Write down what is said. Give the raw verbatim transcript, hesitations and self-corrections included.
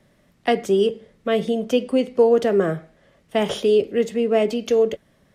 Ydy, mae hi'n digwydd bod yma, felly rydw i wedi dod